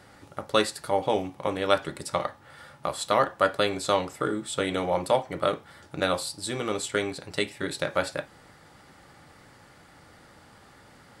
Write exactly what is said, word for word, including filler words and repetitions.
A Place to Call Home on the electric guitar. I'll start by playing the song through so you know what I'm talking about, and then I'll zoom in on the strings and take you through it step by step.